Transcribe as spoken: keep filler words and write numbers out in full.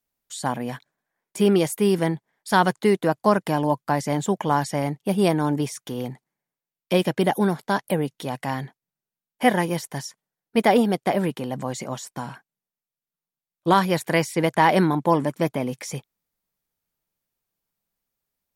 sarja. Tim ja Steven saavat tyytyä korkealuokkaiseen suklaaseen ja hienoon viskiin. Eikä pidä unohtaa Erickiäkään. Herra jestas, mitä ihmettä Ericille voisi ostaa? Lahjastressi vetää Emman polvet veteliksi.